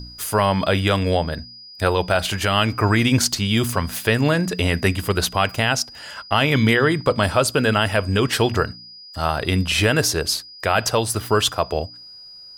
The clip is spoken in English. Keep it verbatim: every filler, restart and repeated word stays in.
from a young woman. Hello, Pastor John. Greetings to you from Finland, and thank you for this podcast. I am married, but my husband and I have no children. Uh, in Genesis, God tells the first couple